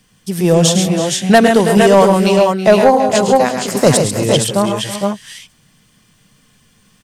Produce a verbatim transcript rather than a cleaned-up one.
βιώσει, να με το βιώνει. Εγώ, εγώ, χθες το βιώσω αυτό.